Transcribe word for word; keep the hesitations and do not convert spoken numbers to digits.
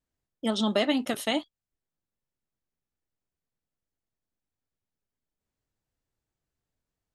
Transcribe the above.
Eles não bebem café?